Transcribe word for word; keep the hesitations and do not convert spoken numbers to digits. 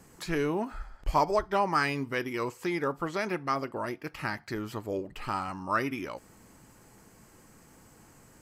to Public Domain Video Theater presented by the Great Detectives of Old Time Radio.